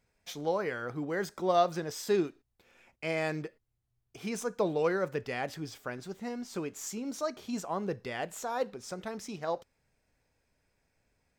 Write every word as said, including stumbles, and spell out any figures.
lawyer who wears gloves and a suit, and he's like the lawyer of the dads who's friends with him. So it seems like he's on the dad's side, but sometimes he helps